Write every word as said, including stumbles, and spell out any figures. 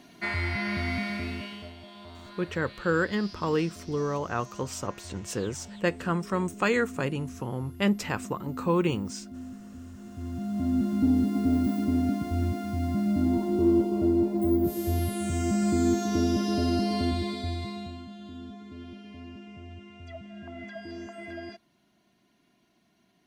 which are per- and polyfluoroalkyl substances that come from firefighting foam and Teflon coatings.